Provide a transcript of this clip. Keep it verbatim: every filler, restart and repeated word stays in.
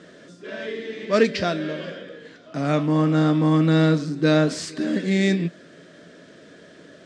باریکلا. امان امان از دست این